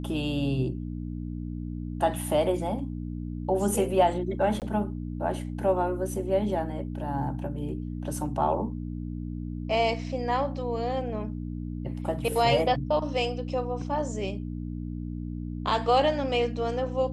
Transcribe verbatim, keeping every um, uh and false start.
que tá de férias, né? Ou você Sim. viaja, eu acho, pro- eu acho provável você viajar, né, pra, pra, ver- pra São Paulo, É, final do ano, época de eu ainda férias. tô vendo o que eu vou fazer. Agora, no meio do ano, eu vou